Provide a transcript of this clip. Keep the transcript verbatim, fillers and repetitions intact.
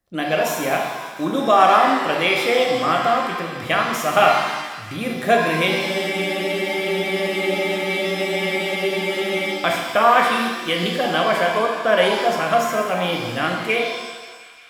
नगरस्य उलुबाराम् प्रदेशे मातापितृभ्यां सह दीर्घगृहे अष्टाशीत्यधिकनवशतोत्तरैकसहस्रतमे दिनाङ्के